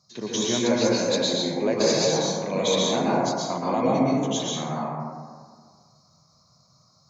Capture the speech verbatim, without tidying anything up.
Instruccions extenses i complexes relacionades amb l'àmbit professional.